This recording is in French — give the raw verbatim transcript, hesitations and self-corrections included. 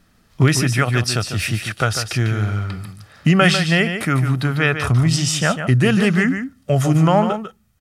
Oui, c'est oui, dur d'être scientifique, scientifique parce, parce que... que... Imaginez que, que vous devez être musicien et dès le début, on vous demande